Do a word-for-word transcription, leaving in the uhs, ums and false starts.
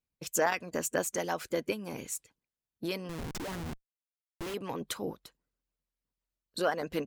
nicht sagen, dass das der Lauf der Dinge ist. Yin und Yang, Leben und Tod. So einem Pin